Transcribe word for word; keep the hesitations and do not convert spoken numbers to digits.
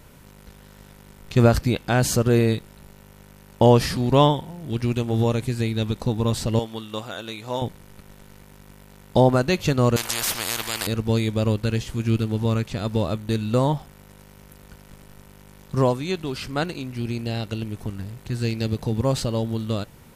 که وقتی عصر عاشورا وجود مبارک زینب کبرا سلام الله علیها آمده کنار جسم اربن اربای برادرش وجود مبارک ابا عبدالله، راوی دشمن اینجوری نقل میکنه که زینب کبرا سلام الله